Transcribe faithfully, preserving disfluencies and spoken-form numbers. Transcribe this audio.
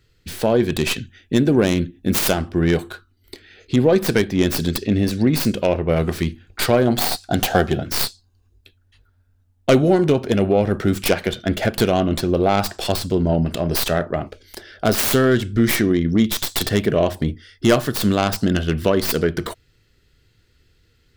five edition, In the Rain in Saint-Brieuc. He writes about the incident in his recent autobiography, Triumphs and Turbulence. I warmed up in a waterproof jacket and kept it on until the last possible moment on the start ramp. As Serge Boucherie reached to take it off me, he offered some last-minute advice about the